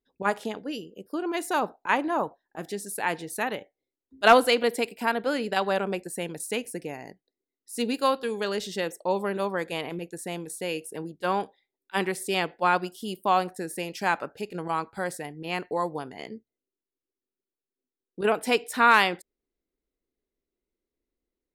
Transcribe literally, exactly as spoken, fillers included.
Why can't we? Including myself. I know. I've just, I just said it. But I was able to take accountability. That way I don't make the same mistakes again. See, we go through relationships over and over again and make the same mistakes, and we don't understand why we keep falling to the same trap of picking the wrong person, man or woman. We don't take time